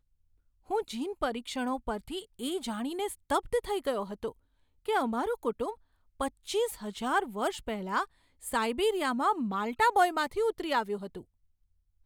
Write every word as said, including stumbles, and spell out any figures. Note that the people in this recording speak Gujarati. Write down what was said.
હું જીન પરીક્ષણો પરથી એ જાણીને સ્તબ્ધ થઈ ગયો હતો કે અમારું કુટુંબ પચ્ચીસ હજાર વર્ષ પહેલાં સાઈબેરિયામાં માલ્ટા બોયમાંથી ઉતરી આવ્યું હતું.